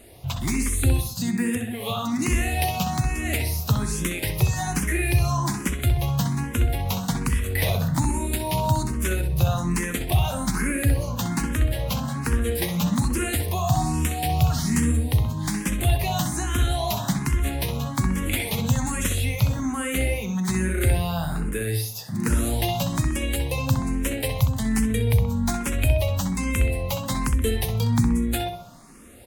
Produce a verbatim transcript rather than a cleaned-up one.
Иисус, теперь во мне источник ты открыл, как будто дал мне пару крыл. Ты мудрость Божью показал, и в немощи моей мне радость дал.